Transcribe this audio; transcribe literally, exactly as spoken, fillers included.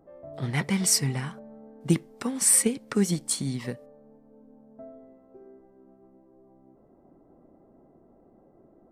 On appelle cela des pensées positives.